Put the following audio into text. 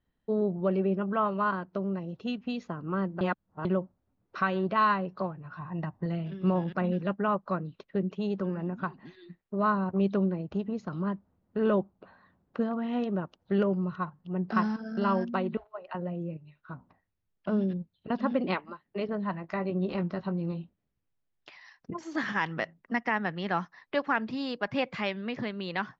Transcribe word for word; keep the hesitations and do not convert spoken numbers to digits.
ดูบริเวณรอบๆว่าตรงไหนที่พี่สามารถแบบหลบภัยได้ก่อนนะคะอันดับแรกอืมองไปรอบๆก่อนพื้นที่ตอืรงมนั้นนะอืคะมอืมว่ามีตรงไหนที่พี่สามารถหลบเพื่อไม่ให้แบบลมอะค่ะมันอ่พัดเราาไปด้วยอะไรอย่างเงี้ยค่ะเอออืมแล้วถ้าอืมเป็นแอมอะในสถานการณ์อย่างนี้แอมจะทำยังไงถ้าสถานแบบนาการแบบนี้เหรอด้วยความที่ประเทศไทยมันไม่เคยมีเนาะ